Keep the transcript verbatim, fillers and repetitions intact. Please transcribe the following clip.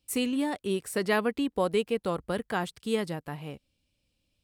سیلیا ایک سجاوٹی پودے کے طور پر کاشت کیا جاتا ہے۔